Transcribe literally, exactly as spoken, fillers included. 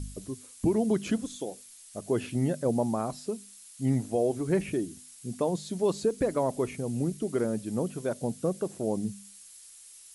Por um motivo só. A coxinha é uma massa e envolve o recheio. Então, se você pegar uma coxinha muito grande e não tiver com tanta fome